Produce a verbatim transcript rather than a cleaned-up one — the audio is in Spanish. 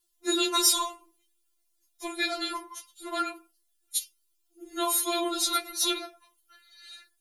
de la razón, porque la vieron humano, no fue una sola persona.